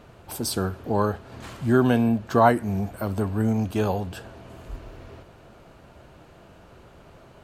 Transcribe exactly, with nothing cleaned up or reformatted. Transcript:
officer, or Yeoman Drayton of the Rune Guild.